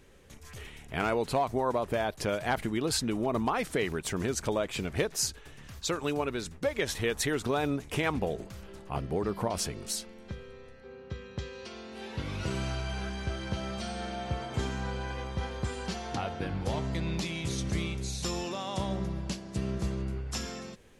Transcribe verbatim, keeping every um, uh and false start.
And I will talk more about that uh, after we listen to one of my favorites from his collection of hits. Certainly one of his biggest hits. Here's Glenn Campbell on Border Crossings. I've been walking these streets so long,